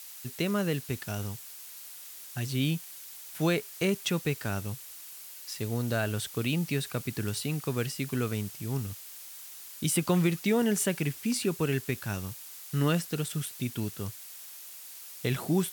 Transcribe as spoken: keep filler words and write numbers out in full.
el tema del pecado. Allí fue hecho pecado. Segunda a los Corintios capítulo cinco versículo veintiuno. Y se convirtió en el sacrificio por el pecado, nuestro sustituto. El justo